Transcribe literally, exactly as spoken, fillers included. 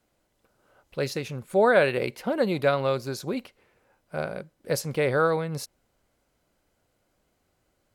PlayStation four added a ton of new downloads this week. Uh, S N K Heroines,